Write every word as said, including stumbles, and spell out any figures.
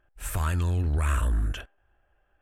Final round.